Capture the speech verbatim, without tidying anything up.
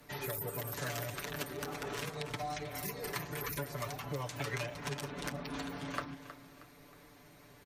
Shows up on the train. Thanks so much. Well, have a good night.